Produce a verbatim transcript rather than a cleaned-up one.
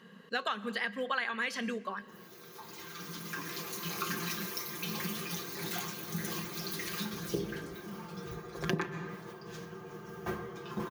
แล้วก่อนคุณจะ approve อะไรเอามาให้ฉันดูก่อน